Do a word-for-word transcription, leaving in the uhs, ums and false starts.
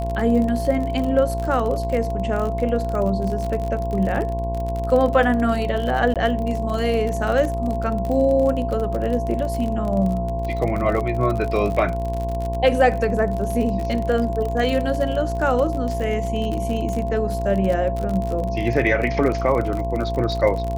Hay uno zen en Los Cabos, que he escuchado que Los Cabos es espectacular, como para no ir al, al, al mismo de, ¿sabes? Como Cancún y cosas por el estilo, sino... Sí, como no a lo mismo donde todos van. Exacto, exacto, sí. sí, sí. Entonces hay unos en Los Cabos, no sé si, si, si te gustaría de pronto. Sí, sería rico Los Cabos, yo no conozco Los Cabos.